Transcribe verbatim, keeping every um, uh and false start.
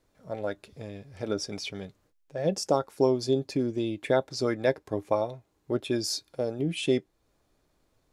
unlike a headless instrument. The headstock flows into the trapezoid neck profile, which is a new shape